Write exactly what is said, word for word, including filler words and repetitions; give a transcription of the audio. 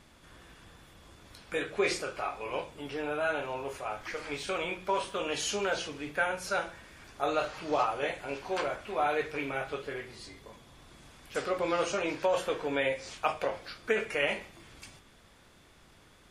Per questo tavolo, in generale non lo faccio, mi sono imposto nessuna sudditanza all'attuale, ancora attuale, primato televisivo. Cioè proprio me lo sono imposto come approccio. Perché?